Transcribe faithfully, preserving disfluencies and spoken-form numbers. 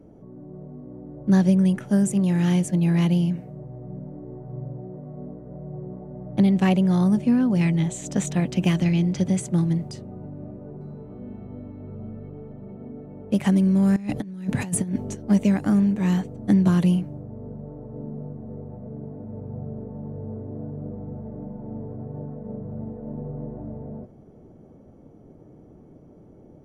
lovingly closing your eyes when you're ready, and inviting all of your awareness to start to gather into this moment, becoming more and more present with your own breath and body.